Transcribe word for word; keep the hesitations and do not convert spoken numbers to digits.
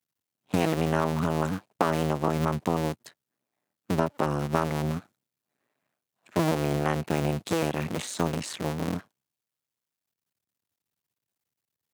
Helminauhalla painovoiman polut, vapaa valuma, ruumiin lämpöinen kierähdys solisluvulla.